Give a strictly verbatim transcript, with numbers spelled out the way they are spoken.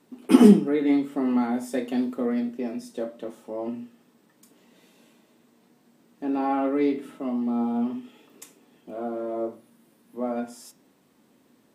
Reading from uh, Second Corinthians chapter four, and I'll read from uh, uh, verse